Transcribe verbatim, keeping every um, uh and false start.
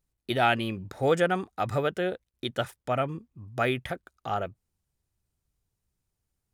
इदानीं भोजनम् अभवत् इतः परं बैठक् आरभ्यते।